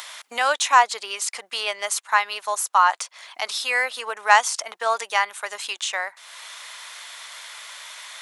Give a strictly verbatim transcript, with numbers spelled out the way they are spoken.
No tragedies could be in this primeval spot, and here he would rest and build again for the future.